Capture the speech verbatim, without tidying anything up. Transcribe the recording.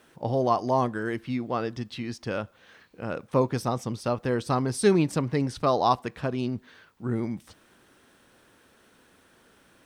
a whole lot longer if you wanted to choose to uh, focus on some stuff there. So I'm assuming some things fell off the cutting room.